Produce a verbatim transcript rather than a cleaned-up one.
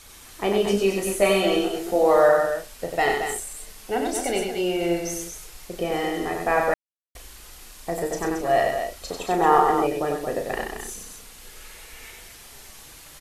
I need to do the same for the fence. And I'm just going to use, again, my fabric as a template to trim out and make one for the fence.